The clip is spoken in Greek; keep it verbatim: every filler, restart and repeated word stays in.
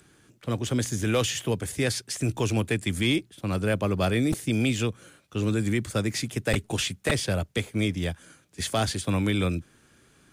Τον ακούσαμε στις δηλώσεις του απευθείας στην Κοσμοτέ τι βι, στον Ανδρέα Παλομπαρίνη. Θυμίζω Κοσμοτέ τι βι που θα δείξει και τα είκοσι τέσσερα παιχνίδια της φάσης των ομίλων